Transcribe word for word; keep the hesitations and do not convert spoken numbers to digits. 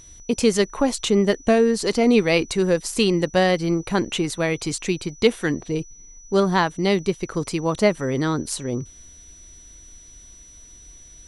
It is a question that those, at any rate, who have seen the bird in countries where it is treated differently will have no difficulty whatever in answering.